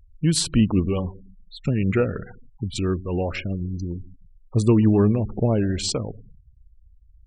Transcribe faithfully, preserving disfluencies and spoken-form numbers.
You speak with a strange air, observed the Loshanzu, as though you were not quite yourself.